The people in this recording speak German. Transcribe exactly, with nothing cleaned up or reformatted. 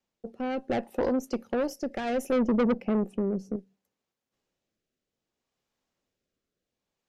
Europa bleibt für uns die größte Geißel, die wir bekämpfen müssen.